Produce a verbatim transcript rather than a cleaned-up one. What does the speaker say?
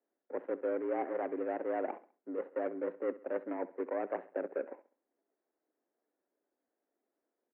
Oso teoria erabilgarria da, besteak beste tresna optikoak aztertzeko.